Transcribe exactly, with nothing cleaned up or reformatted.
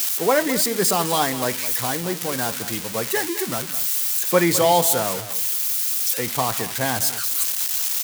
But whenever you see this online, like, kindly point out to people, like, yeah, you can run. But he's also a pocket passer.